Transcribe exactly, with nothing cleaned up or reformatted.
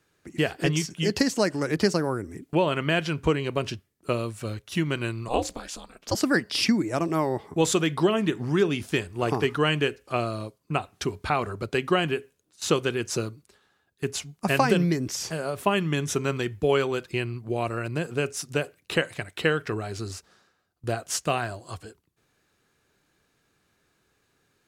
beef. Yeah, and you, you, it tastes like it tastes like organ meat. Well, and imagine putting a bunch of of uh, cumin and allspice on it. It's also very chewy. I don't know. Well, so they grind it really thin. Like huh. they grind it uh, not to a powder, but they grind it so that it's a it's a fine then, mince. A fine mince, and then they boil it in water, and that, that's that char- kind of characterizes that style of it.